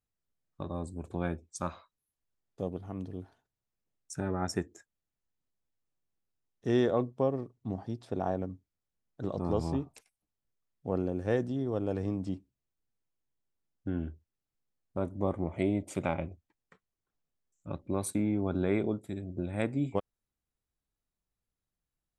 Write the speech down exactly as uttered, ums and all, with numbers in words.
خلاص برتغالي صح. طب الحمد لله. سبعة ستة. ايه اكبر محيط في العالم؟ الاطلسي اه. ولا الهادي ولا الهندي؟ مم. أكبر محيط في العالم، أطلسي ولا إيه قلت؟ الهادي.